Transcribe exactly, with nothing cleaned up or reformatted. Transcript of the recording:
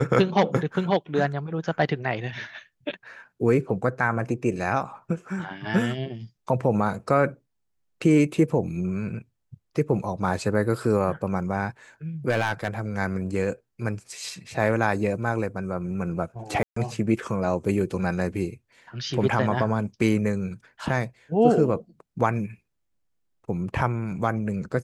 เพิ่งหกเพิ่งหกเดือนยังไม่รู้จะไปถึงไหนเลยอุ๊ยผมก็ตามมาติดๆแล้ว อ่า ของผมอ่ะก็ที่ที่ผมที่ผมออกมาใช่ไหมก็คือประมาณว่าอืมเวลาการทำงานมันเยอะมันใช้เวลาเยอะมากเลยมันแบบเหมือนแบบอ๋อใช้ทั้งชีวิตของเราไปอยู่ตรงนั้นเลยพี่ทั้งชีผมทำมาวิตเลยนะประมาณปีหนึ่งใช่โอ้ก็คือแบบวันผมทำวันหนึ่งก็